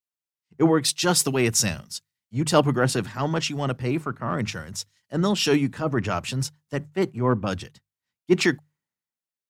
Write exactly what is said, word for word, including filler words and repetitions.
It works just the way it sounds. You tell Progressive how much you want to pay for car insurance, and they'll show you coverage options that fit your budget. Get your